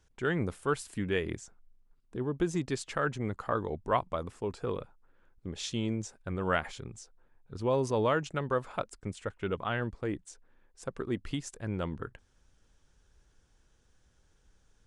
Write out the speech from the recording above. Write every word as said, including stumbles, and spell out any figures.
During the first few days, they were busy discharging the cargo brought by the flotilla, the machines and the rations, as well as a large number of huts constructed of iron plates, separately pieced and numbered.